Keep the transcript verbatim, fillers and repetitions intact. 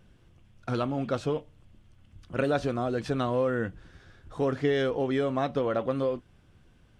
Hablamos de un caso relacionado al ex senador Jorge Oviedo Mato, ¿verdad? Cuando